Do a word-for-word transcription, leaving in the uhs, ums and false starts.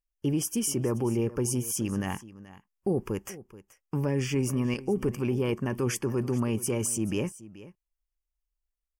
и вести себя более позитивно. Опыт. Ваш жизненный опыт влияет на то, что вы думаете о себе?